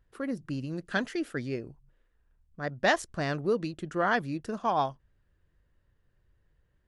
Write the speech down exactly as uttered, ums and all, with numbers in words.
for it is beating the country for you. My best plan will be to drive you to the hall."